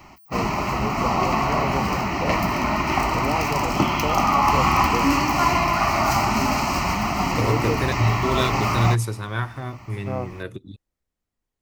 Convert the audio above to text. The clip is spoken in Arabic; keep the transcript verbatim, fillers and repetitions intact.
لو كانت البطولة كنت أنا لسه سامعها اه. من